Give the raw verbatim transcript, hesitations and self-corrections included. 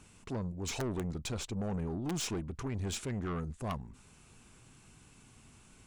Plum was holding the testimonial loosely between his finger and thumb.